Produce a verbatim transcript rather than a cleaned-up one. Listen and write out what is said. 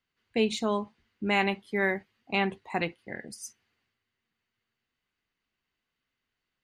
facial, manicure, and pedicures.